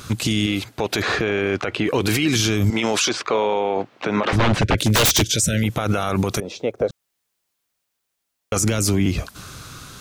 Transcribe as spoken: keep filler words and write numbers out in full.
I po tych takiej odwilży, mimo wszystko ten marznący taki deszczyk czasami pada, albo ten śnieg też z gazu i